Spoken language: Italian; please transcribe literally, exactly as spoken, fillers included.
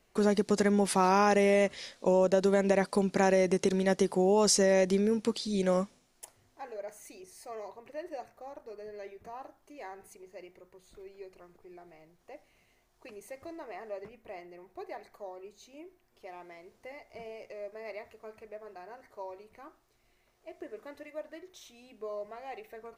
Cos'è che potremmo fare o da dove andare a comprare determinate cose? Dimmi un pochino. Allora, sì, sono completamente d'accordo nell'aiutarti, anzi mi sarei proposto io tranquillamente. Quindi secondo me allora devi prendere un po' di alcolici, chiaramente, e eh, magari anche qualche bevanda analcolica. E poi per quanto riguarda il cibo, magari fai qualcosa